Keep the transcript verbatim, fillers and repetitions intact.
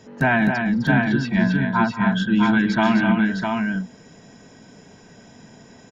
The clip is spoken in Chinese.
在从政之前，他曾是一位商人。